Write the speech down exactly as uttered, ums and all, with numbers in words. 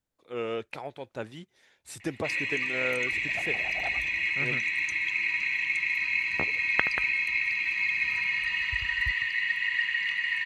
euh, quarante ans de ta vie si t'aimes pas ce que t'aimes, euh, ce que tu fais. Mmh.